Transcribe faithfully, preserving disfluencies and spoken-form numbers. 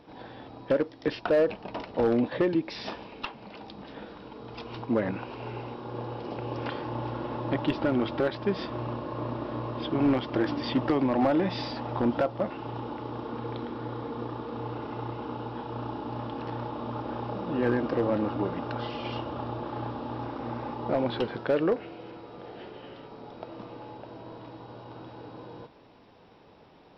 Herb Star o un Helix. Bueno, aquí están los trastes. Son unos trastecitos normales con tapa. Y adentro van los huevitos. Vamos a sacarlo.